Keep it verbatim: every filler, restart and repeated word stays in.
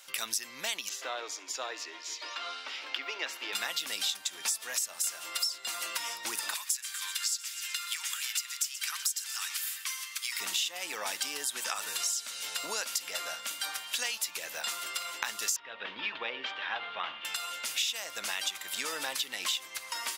comes in many styles and sizes, giving us the imagination to express ourselves. With Cogs and Cogs, your creativity comes to life. You can share your ideas with others, work together, play together, and discover new ways to have fun. Share the magic of your imagination.